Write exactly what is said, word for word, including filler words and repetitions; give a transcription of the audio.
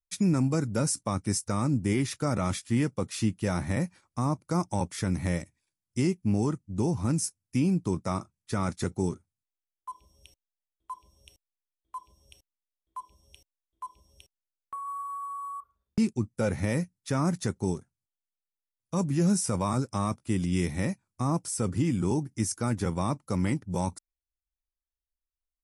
प्रश्न नंबर दस, पाकिस्तान देश का राष्ट्रीय पक्षी क्या है? आपका ऑप्शन है एक मोर, दो हंस, तीन तोता, चार चकोर। उत्तर है चार चकोर। अब यह सवाल आपके लिए है, आप सभी लोग इसका जवाब कमेंट बॉक्स